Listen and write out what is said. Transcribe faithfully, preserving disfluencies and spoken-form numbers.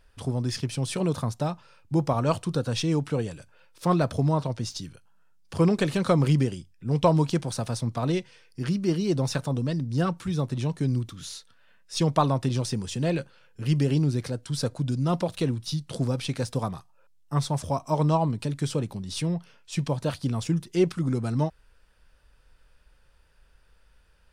Trouve en description sur notre Insta, Beauparleur tout attaché au pluriel. Fin de la promo intempestive. Prenons quelqu'un comme Ribéry. Longtemps moqué pour sa façon de parler, Ribéry est dans certains domaines bien plus intelligent que nous tous. Si on parle d'intelligence émotionnelle, Ribéry nous éclate tous à coups de n'importe quel outil trouvable chez Castorama. Un sang-froid hors norme, quelles que soient les conditions, supporters qui l'insultent et plus globalement,